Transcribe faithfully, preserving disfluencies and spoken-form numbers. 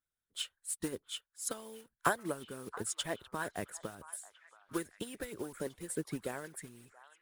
stitch, sole, and logo is checked by experts. With eBay Authenticity Guarantee,